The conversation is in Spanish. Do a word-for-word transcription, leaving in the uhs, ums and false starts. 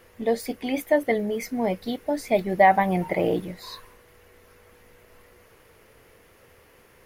Los ciclistas del mismo equipo se ayudaban entre ellos.